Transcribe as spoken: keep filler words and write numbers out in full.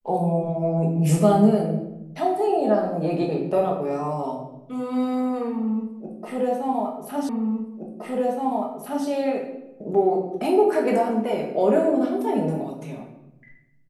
어, 육아는 평생이라는 얘기가 있더라고요. 음, 그래서 사실, 그래서 사실 뭐 행복하기도 한데 어려움은 항상 있는 것 같아요.